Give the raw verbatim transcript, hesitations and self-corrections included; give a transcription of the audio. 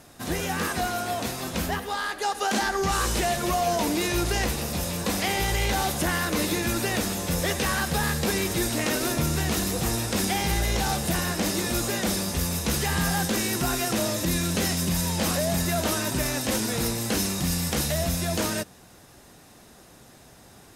Piano, that's why I go for that rock and roll music. Any old time you use it, it's got a backbeat, you can't lose it. Any old time you use it, gotta be rock and roll music. If you wanna dance with me, if you wanna